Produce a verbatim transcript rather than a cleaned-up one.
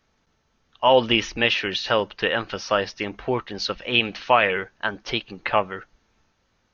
All these measures help to emphasize the importance of aimed fire and taking cover.